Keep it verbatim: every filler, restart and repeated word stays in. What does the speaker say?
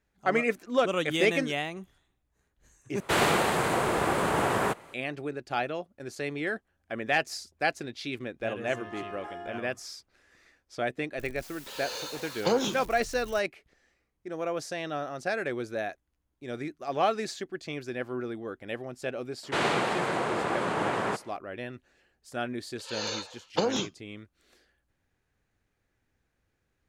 I mean, if look, little if yin they can, and yang, if, and win the title in the same year. I mean, that's that's an achievement that'll that never be broken. I mean, that's so. I think I think that's what that's what they're doing. No, but I said like, you know, what I was saying on, on Saturday was that, you know, the, a lot of these super teams, they never really work, and everyone said, oh, this super team is different. He's slot right in. It's not a new system. He's just joining a team.